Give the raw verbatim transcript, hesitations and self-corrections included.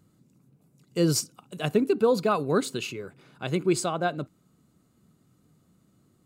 is I think the Bills got worse this year. I think we saw that in the